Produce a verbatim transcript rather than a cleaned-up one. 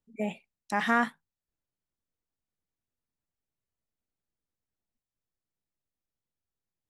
Eh, ajá.